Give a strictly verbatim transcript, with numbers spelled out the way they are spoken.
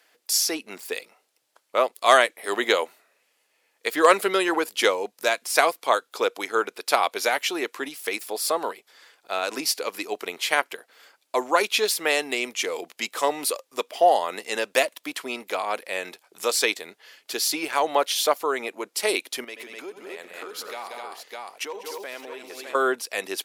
Satan thing. Well, alright, here we go. If you're unfamiliar with Job, that South Park clip we heard at the top is actually a pretty faithful summary, uh, at least of the opening chapter. A righteous man named Job becomes the pawn in a bet between God and the Satan to see how much suffering it would take to make a good man curse God. Job's family, his herds, and his